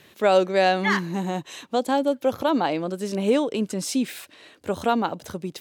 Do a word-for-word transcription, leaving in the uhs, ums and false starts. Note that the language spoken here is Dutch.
Program. Ja. Wat houdt dat programma in? Want het is een heel intensief programma op het gebied